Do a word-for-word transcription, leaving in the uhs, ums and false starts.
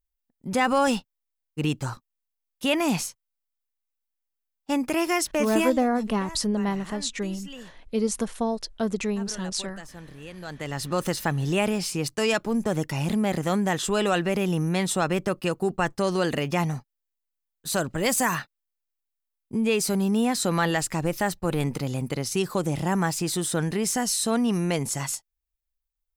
Ya voy, gritó. ¿Quién es? Entrega especial. Wherever there are gaps in the manifest dream, it is the fault of the dream sensor. Abro la puerta sonriendo ante las voces familiares y estoy a punto de caerme redonda al suelo al ver el inmenso abeto que ocupa todo el rellano. ¡Sorpresa! Jason y Nia asoman las cabezas por entre el entresijo de ramas y sus sonrisas son inmensas.